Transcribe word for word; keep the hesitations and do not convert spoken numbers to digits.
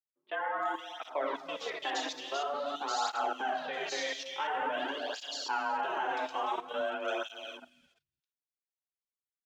John, of course, teacher as well, uh, that figure, I recommend, uh, depending on the